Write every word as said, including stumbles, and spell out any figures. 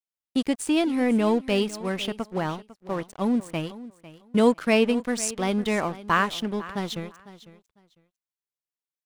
He could see in her no base worship of wealth for its own sake, no craving for splendor or fashionable pleasures.